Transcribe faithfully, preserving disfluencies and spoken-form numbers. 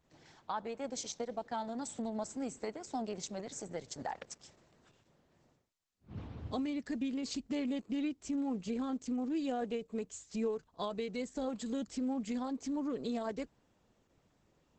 A B D Dışişleri Bakanlığı'na sunulmasını istedi. Son gelişmeleri sizler için derledik. Amerika Birleşik Devletleri Timur Cihan Timur'u iade etmek istiyor. A B D savcılığı Timur Cihan Timur'un iade